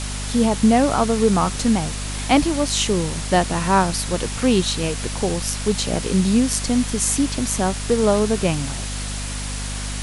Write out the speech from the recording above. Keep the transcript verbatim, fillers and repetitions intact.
He had no other remark to make, and he was sure that the house would appreciate the course which had induced him to seat himself below the gangway.